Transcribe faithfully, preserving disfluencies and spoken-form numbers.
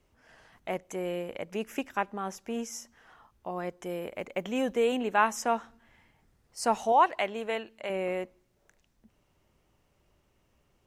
At, øh, at vi ikke fik ret meget at spise, og at, øh, at, at livet det egentlig var så, så hårdt alligevel. Øh,